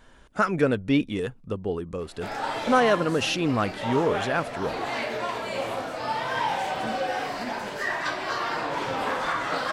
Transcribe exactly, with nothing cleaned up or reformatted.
I'm gonna beat you, the bully boasted, and I haven't a machine like yours after all.